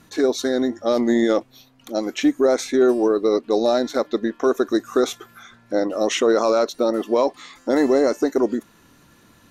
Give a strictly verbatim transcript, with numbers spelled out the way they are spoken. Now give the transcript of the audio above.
tail sanding on the uh, on the cheek rest here, where the, the lines have to be perfectly crisp, and I'll show you how that's done as well. Anyway, I think it'll be